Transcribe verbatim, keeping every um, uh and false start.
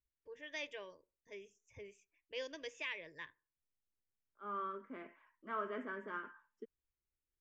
不是那种很很没有那么吓人啦。哦 OK，那我再想想，